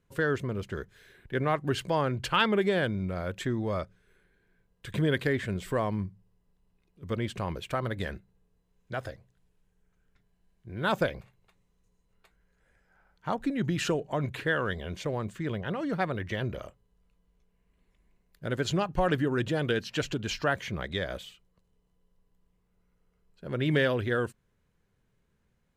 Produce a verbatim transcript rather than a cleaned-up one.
Affairs Minister did not respond time and again uh, to uh, to communications from Bernice Thomas. Time and again. Nothing. Nothing. How can you be so uncaring and so unfeeling? I know you have an agenda. And if it's not part of your agenda, it's just a distraction, I guess. I have an email here